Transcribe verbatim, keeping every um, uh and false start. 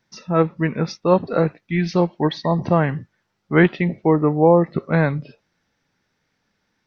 have been stopped at Giza for some time, waiting for the war to end.